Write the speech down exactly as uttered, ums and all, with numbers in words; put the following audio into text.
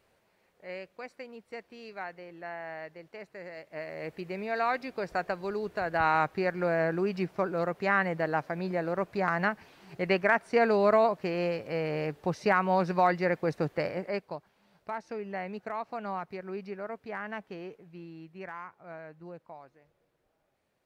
Eh, questa iniziativa del, del test eh, epidemiologico è stata voluta da Pierluigi Loropiana e dalla famiglia Loropiana, ed è grazie a loro che eh, possiamo svolgere questo test. Ecco, passo il microfono a Pierluigi Loropiana che vi dirà eh, due cose.